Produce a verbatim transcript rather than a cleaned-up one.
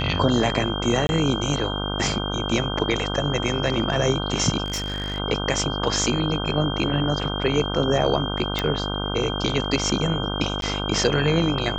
con la cantidad de dinero y tiempo que le están metiendo a animar a ochenta y seis, es casi imposible que continúen otros proyectos de A uno Pictures eh, que yo estoy siguiendo, y, y Solo Leveling la,